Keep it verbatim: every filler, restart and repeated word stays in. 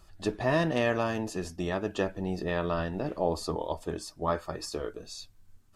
Japan Airlines is the other Japanese airline that also offers Wi-Fi service.